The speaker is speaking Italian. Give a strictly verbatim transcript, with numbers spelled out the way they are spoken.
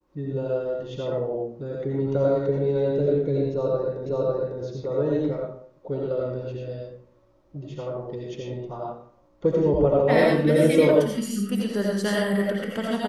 il, diciamo, la criminalità, criminalità organizzata, organizzata nel Sud America, quella invece diciamo che c'è in Italia. Poi ti può parlare Eh, di vedi che io ho mezzo. visto un video del genere perché parlava